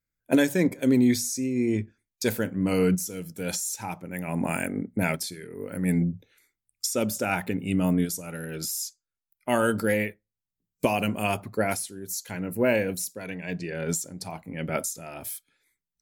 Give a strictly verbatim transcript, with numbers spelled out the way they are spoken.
And I think, I mean, you see different modes of this happening online now too. I mean, Substack and email newsletters are a great bottom-up, grassroots kind of way of spreading ideas and talking about stuff.